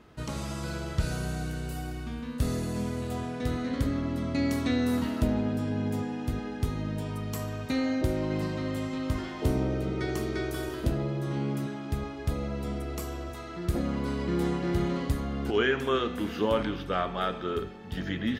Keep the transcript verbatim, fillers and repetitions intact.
Poema dos Olhos da Amada Diviníssima